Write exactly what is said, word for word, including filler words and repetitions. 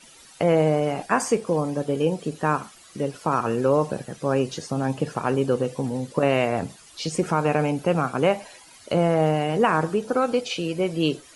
Ehm, a seconda dell'entità del fallo, perché poi ci sono anche falli dove comunque ci si fa veramente male, eh, l'arbitro decide di